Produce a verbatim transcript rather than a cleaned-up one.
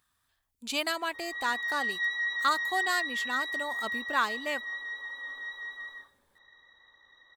જેના માટે તાત્કાલિક આંખોના નિષ્ણાતનો અભિપ્રાય લેવો.